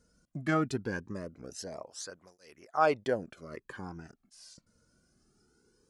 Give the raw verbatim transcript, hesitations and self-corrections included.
Go to bed, mademoiselle, said Milady. I don't like comments.